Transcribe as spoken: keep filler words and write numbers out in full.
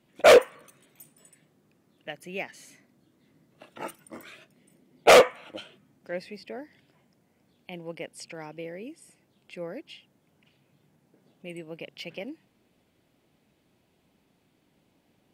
That's a yes. Grocery store. And we'll get strawberries. George. Maybe we'll get chicken.